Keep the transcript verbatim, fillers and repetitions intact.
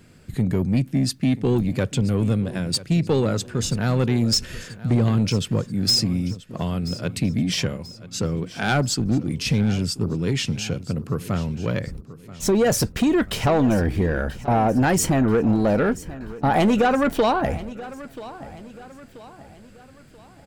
You can go meet these people. You get to know them as people, as personalities, beyond just what you see on a T V show. So absolutely changes the relationship in a profound way. So yes, so Peter Kellner here. Uh, nice handwritten letter. Uh, and he got a reply.